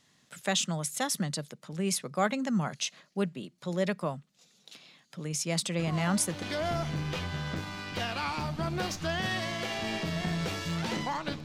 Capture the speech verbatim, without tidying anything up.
Professional assessment of the police regarding the march would be political. Police yesterday announced that the...